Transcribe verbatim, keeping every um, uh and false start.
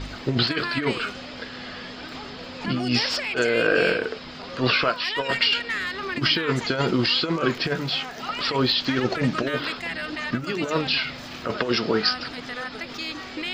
o bezerro de ogro. E uh, pelos fatos históricos, os, os samaritanos só existiram como povo mil anos após o êxito.